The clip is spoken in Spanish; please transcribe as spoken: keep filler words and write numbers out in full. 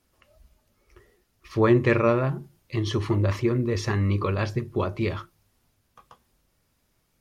Fue enterrada en su fundación de San Nicolás de Poitiers.